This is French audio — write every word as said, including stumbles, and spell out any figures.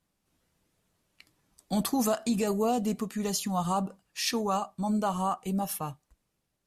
On trouve à Igawa des populations arabes: Choa, Mandara et Mafa.